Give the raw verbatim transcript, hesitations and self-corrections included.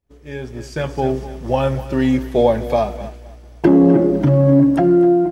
Is the simple one, three, four, and five.